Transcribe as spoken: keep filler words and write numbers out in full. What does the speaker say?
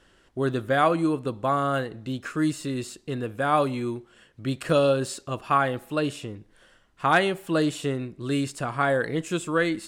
where the value of the bond decreases in the value because of high inflation. High inflation leads to higher interest rates,